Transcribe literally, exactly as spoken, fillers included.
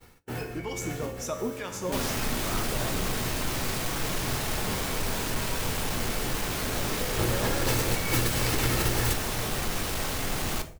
Mais bon, c'est genre, ça a aucun sens.